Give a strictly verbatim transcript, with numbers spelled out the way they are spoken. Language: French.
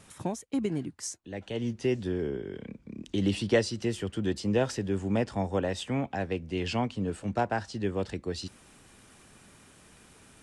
France et Benelux. La qualité de... et l'efficacité surtout de Tinder, c'est de vous mettre en relation avec des gens qui ne font pas partie de votre écosystème.